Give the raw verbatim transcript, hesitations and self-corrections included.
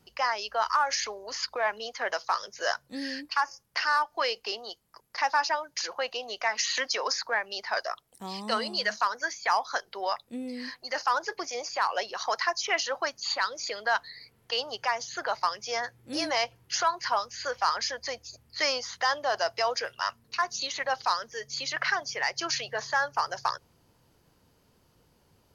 盖一个二十五 square meter 的房子，嗯，他他会给你开发商只会给你盖十九 square meter 的，哦，等于你的房子小很多。嗯，你的房子不仅小了以后，他确实会强行的给你盖四个房间，嗯，因为双层四房是最最 standard 的标准嘛。它其实的房子其实看起来就是一个三房的房子。